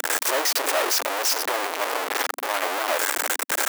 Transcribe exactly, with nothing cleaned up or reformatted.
face to face, and this is going to become line of life.